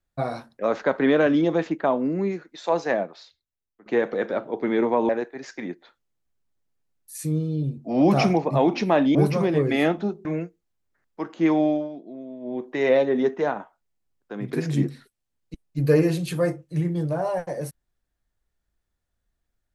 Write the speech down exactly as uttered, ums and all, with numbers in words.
Ah, Ela vai ficar, a primeira linha vai ficar um e, e só zeros, porque é, é- o primeiro valor é prescrito. sim. O último, Tá. a última linha, o último Mesma coisa. elemento, um, porque o, o T L ali é T A, também Entendi. prescrito. E daí a gente vai eliminar